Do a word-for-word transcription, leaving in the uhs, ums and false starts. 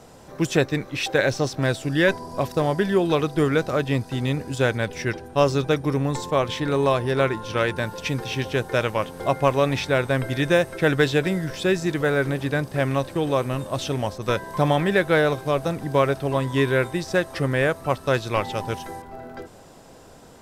Bu çətin işdə əsas məsuliyyət Avtomobil Yolları Dövlət Agentliyinin üzərinə düşür. Hazırda qurumun sifarişi ilə layihələr icra edən tikinti şirkətləri var. Aparılan işlərdən biri də Kəlbəcərin yüksək zirvələrinə gedən təminat yollarının açılmasıdır. Tamamilə qayalıqlardan ibarət olan yerlərdə isə köməyə partlayıcılar çatır.